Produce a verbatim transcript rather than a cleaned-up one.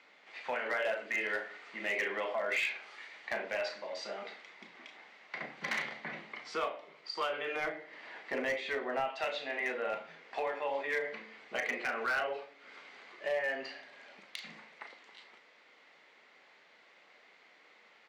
If you point it right at the beater, you may get a real harsh kind of basketball sound. So, slide it in there. Gonna make sure we're not touching any of the porthole here. That can kind of rattle. And